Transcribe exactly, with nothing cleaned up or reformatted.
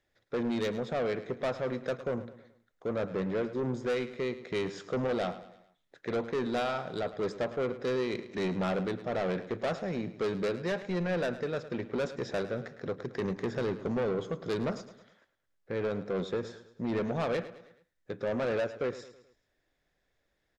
Pues miremos a ver qué pasa ahorita con, con Avengers Doomsday, que, que es como la, creo que es la, la apuesta fuerte de, de Marvel para ver qué pasa y pues ver de aquí en adelante las películas que salgan, que creo que tienen que salir como dos o tres más, pero entonces miremos a ver. De todas maneras, pues